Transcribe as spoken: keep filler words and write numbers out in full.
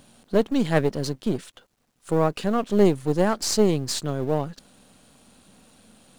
Let me have it as a gift, for I cannot live without seeing Snow White."